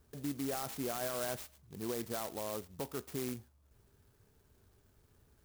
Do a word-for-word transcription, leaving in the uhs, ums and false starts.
DiBiase, I R S, the New Age Outlaws, Booker T,